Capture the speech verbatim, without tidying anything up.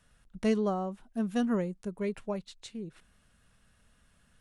They love and venerate the Great White Chief.